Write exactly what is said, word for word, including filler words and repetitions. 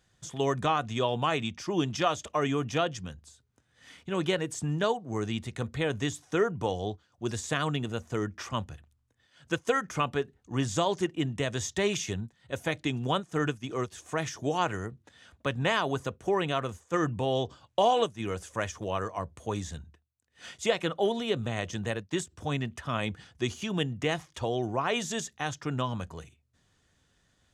Lord God, the Almighty, true and just are your judgments. You know, again, it's noteworthy to compare this third bowl with the sounding of the third trumpet. The third trumpet resulted in devastation, affecting one-third of the earth's fresh water, but now with the pouring out of the third bowl, all of the earth's fresh water are poisoned. See, I can only imagine that at this point in time, the human death toll rises astronomically.